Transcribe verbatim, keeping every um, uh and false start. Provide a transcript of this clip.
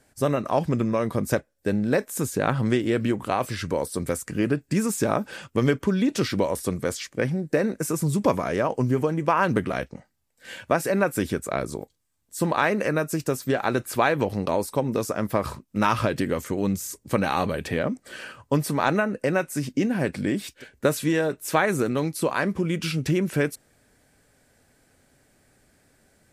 sondern auch mit einem neuen Konzept. Denn letztes Jahr haben wir eher biografisch über Ost und West geredet. Dieses Jahr wollen wir politisch über Ost und West sprechen, denn es ist ein Superwahljahr und wir wollen die Wahlen begleiten. Was ändert sich jetzt also? Zum einen ändert sich, dass wir alle zwei Wochen rauskommen. Das ist einfach nachhaltiger für uns von der Arbeit her. Und zum anderen ändert sich inhaltlich, dass wir zwei Sendungen zu einem politischen Themenfeld